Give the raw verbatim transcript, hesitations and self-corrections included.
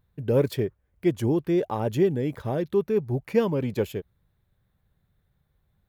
ડર છે કે જો તે આજે નહીં ખાય તો તે ભૂખ્યા મરી જશે.